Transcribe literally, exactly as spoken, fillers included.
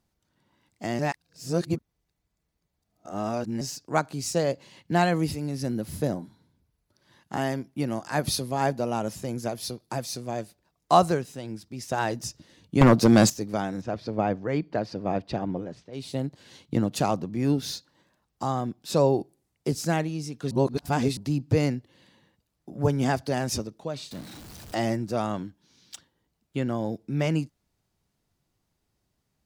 And that's, uh, Rocky said, not everything is in the film. I'm, you know, I've survived a lot of things. I've, su I've survived other things besides, you know, domestic violence. I've survived rape. I've survived child molestation, you know, child abuse. Um, so it's not easy because if I deep in when you have to answer the question. And, um, you know, many